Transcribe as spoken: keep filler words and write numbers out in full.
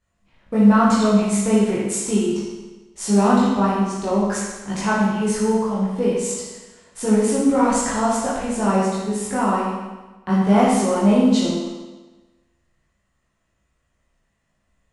When mounted on his favourite steed, surrounded by his dogs, and having his hawk on fist, Sir Isumbras cast up his eyes to the sky, and there saw an angel.